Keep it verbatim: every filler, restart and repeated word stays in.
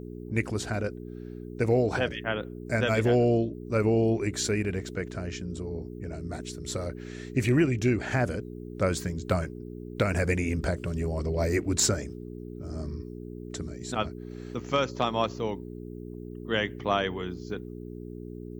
Nicholas had it. They've all had it, had it. and they've all it. they've all exceeded expectations or you know matched them. So if you really do have it, those things don't don't have any impact on you either way. It would seem um, to me. So no, the first time I saw Greg play was at